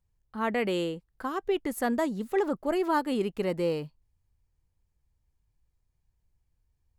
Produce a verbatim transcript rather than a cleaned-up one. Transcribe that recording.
அடடே, காப்பீட்டு சந்தா இவ்வளவு குறைவாக இருக்கிறதே.